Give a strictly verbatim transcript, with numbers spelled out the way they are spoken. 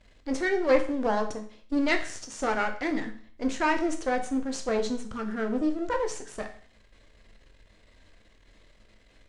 and turning away from Welton, he next sought out Enna, and tried his threats and persuasions upon her with even better success.